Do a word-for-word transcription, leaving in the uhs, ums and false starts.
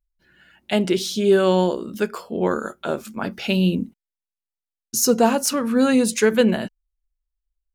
and to heal the core of my pain. So that's what really has driven this.